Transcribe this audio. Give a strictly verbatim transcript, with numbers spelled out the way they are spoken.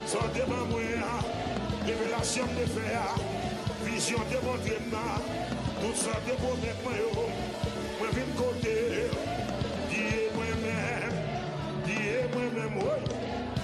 Sortez ma moyen, révélation de faire, vision de montrer ma, tout ça de bon avec moi, moi vim côté, dis moi-même, dis moi-même, oui.